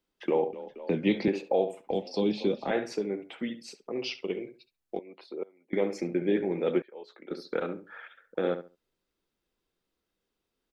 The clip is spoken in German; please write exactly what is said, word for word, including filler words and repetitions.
glaube, der wirklich auf, auf solche einzelnen Tweets anspringt und äh, die ganzen Bewegungen dadurch ausgelöst werden. Äh,